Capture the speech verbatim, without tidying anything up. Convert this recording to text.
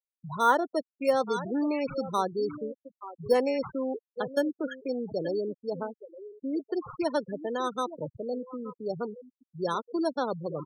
भारतस्य विभिन्नेषु भागेषु जनेषु असन्तुष्टिं जनयन्त्यः कीदृश्यः घटनाः प्रचलन्ति इति अहं व्याकुलः अभवम्।